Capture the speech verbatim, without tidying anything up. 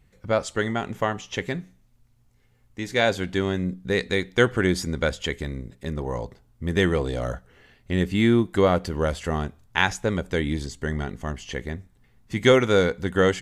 about Spring Mountain Farms chicken. These guys are doing, they, they, they're producing the best chicken in the world. I mean, they really are. And if you go out to a restaurant, ask them if they're using Spring Mountain Farms chicken. If you go to the, the grocery